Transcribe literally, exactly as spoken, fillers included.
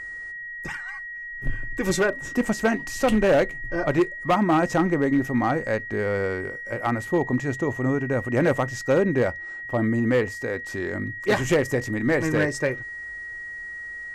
Det forsvandt. Det forsvandt sådan der, ikke? Ja. Og det var meget tankevækkende for mig, at, øh, at Anders Fogh kom til at stå for noget af det der, fordi han har jo faktisk skrevet den der fra en minimalstat til øh, ja. socialstat til minimalstat. minimalstat.